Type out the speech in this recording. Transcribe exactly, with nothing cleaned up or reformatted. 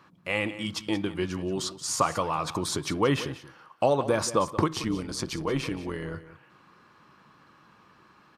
and each individual's psychological situation. All of that stuff puts you in a situation where